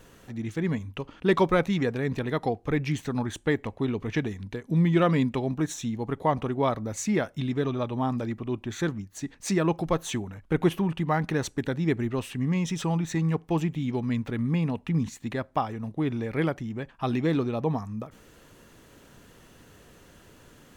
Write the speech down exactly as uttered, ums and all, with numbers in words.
di riferimento, le cooperative aderenti alle Lega-Coop registrano rispetto a quello precedente un miglioramento complessivo per quanto riguarda sia il livello della domanda di prodotti e servizi, sia l'occupazione. Per quest'ultima anche le aspettative per i prossimi mesi sono di segno positivo, mentre meno ottimistiche appaiono quelle relative al livello della domanda.